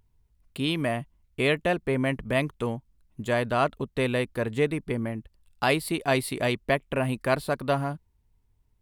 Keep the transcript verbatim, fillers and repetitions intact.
ਕਿ ਮੈਂ Airtel payment bank ਤੋਂ ਜਾਇਦਾਦ ਉੱਤੇ ਲਏ ਕਰਜ਼ੇ ਦੀ ਪੇਮੈਂਟ ਆਈ ਸੀ ਆਈ ਸੀ ਆਈ ਪੈਕਟ ਰਾਹੀਂ ਕਰ ਸਕਦਾ ਹਾਂ ?